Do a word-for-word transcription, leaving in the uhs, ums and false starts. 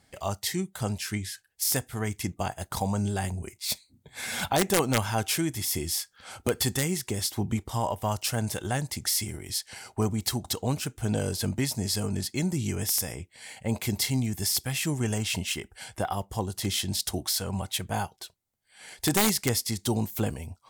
are two countries separated by a common language. I don't know how true this is, but today's guest will be part of our Transatlantic series, where we talk to entrepreneurs and business owners in the U S A and continue the special relationship that our politicians talk so much about. Today's guest is Dawn Fleming,